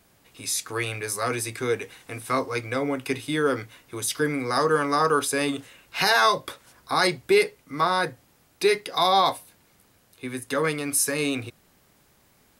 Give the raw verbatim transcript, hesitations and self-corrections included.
He screamed as loud as he could, and felt like no one could hear him. He was screaming louder and louder, saying, "Help! I bit my dick off!" He was going insane.